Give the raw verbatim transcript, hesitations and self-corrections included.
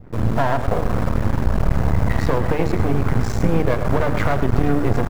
awful. So basically you can see that what I've tried to do is a